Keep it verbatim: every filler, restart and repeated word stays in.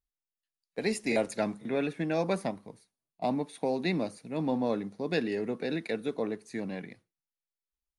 კრისტი არც გამყიდველის ვინაობას ამხელს, ამბობს მხოლოდ იმას, რომ მომავალი მფლობელი ევროპელი კერძო კოლექციონერია.